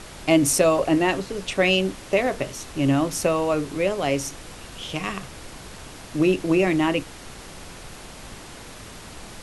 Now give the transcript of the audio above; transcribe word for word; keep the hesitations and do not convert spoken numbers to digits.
And so, and that was a trained therapist, you know, so I realized, yeah, we, we are not